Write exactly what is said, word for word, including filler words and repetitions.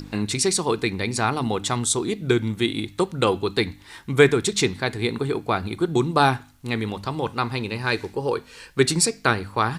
Chính sách xã hội tỉnh đánh giá là một trong số ít đơn vị top đầu của tỉnh về tổ chức triển khai thực hiện có hiệu quả nghị quyết bốn mươi ba ngày mười một tháng một năm hai nghìn không trăm hai mươi hai của Quốc hội về chính sách tài khóa